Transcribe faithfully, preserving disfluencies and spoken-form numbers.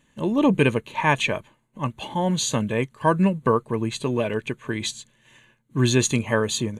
A little bit of a catch-up. On Palm Sunday, Cardinal Burke released a letter to priests resisting heresy in